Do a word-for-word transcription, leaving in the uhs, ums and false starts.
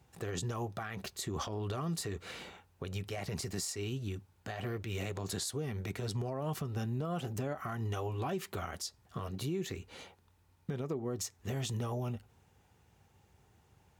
There's no bank to hold on to. When you get into the sea, you better be able to swim, because more often than not, there are no lifeguards on duty. In other words, there's no one